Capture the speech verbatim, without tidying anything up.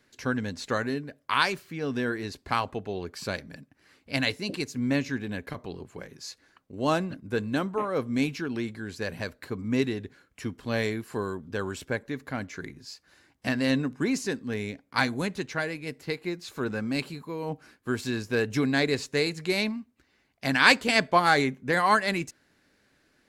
tournament started, I feel there is palpable excitement. And I think it's measured in a couple of ways. One, the number of major leaguers that have committed to play for their respective countries. And then recently, I went to try to get tickets for the Mexico versus the United States game, and I can't buy, there aren't any. T-